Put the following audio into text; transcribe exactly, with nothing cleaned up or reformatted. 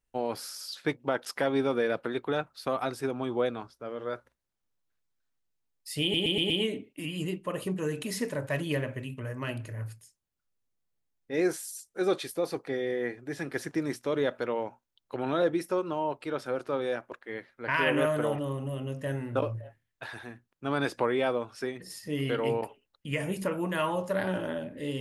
Los feedbacks que ha habido de la película so- han sido muy buenos, la verdad. Sí, y, y de- por ejemplo, ¿de qué se trataría la película de Minecraft? Es, es lo chistoso que dicen que sí tiene historia, pero como no la he visto, no quiero saber todavía porque la Ah, quiero ver, no, no, pero no, no, no te no, han... no me han spoileado, sí. Sí, eh, Pero ¿y has visto alguna otra?